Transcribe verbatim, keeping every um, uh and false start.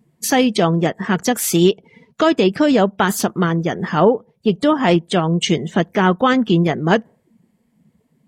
西藏日喀則市，該地區有八十萬人口，亦都係藏傳佛教關鍵人物。